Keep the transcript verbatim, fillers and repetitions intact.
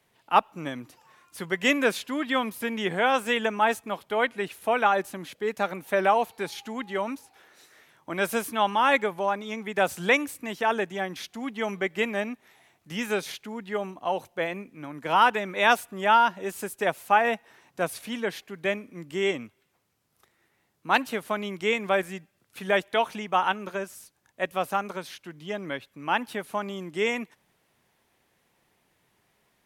abnimmt. Zu Beginn des Studiums sind die Hörsäle meist noch deutlich voller als im späteren Verlauf des Studiums. Und es ist normal geworden, irgendwie, dass längst nicht alle, die ein Studium beginnen, dieses Studium auch beenden. Und gerade im ersten Jahr ist es der Fall, dass viele Studenten gehen. Manche von ihnen gehen, weil sie vielleicht doch lieber anderes, etwas anderes studieren möchten. Manche von ihnen gehen,